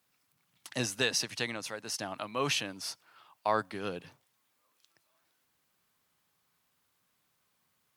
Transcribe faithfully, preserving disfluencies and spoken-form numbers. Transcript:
is this. If you're taking notes, write this down. Emotions are good.